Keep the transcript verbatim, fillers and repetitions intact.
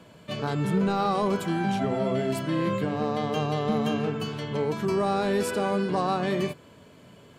And now true joys begun, O Christ our life.